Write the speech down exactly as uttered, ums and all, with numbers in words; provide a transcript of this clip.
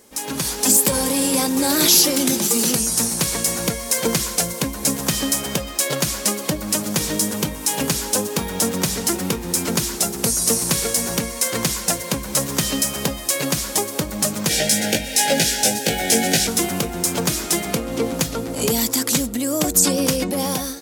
История нашей любви. Я так люблю тебя.